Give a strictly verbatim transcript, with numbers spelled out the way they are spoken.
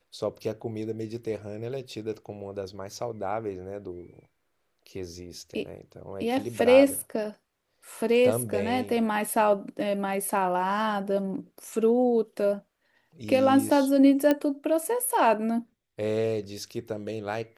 Só porque a comida mediterrânea ela é tida como uma das mais saudáveis, né, do que existem, E, né? Então é e é equilibrada. fresca, fresca, né? Tem Também, mais sal, é, mais salada, fruta. Porque lá nos Estados isso. Unidos é tudo processado, né? É, diz que também lá é